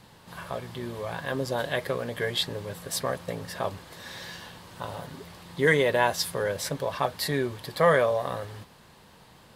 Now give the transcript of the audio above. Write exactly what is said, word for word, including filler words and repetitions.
how to do uh, Amazon Echo integration with the SmartThings Hub. Um, Yuri had asked for a simple how-to tutorial on